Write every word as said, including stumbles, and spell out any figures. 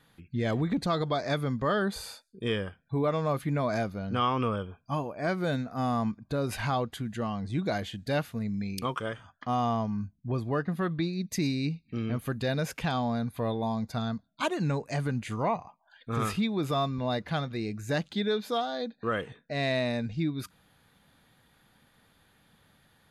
Yeah, we could talk about Evan Burse. Yeah. Who, I don't know if you know Evan. No, I don't know Evan. Oh, Evan um does how-to drawings. You guys should definitely meet. Okay. Um, was working for B E T mm. and for Dennis Cowan for a long time. I didn't know Evan draw because uh-huh. he was on like kind of the executive side. Right. And he was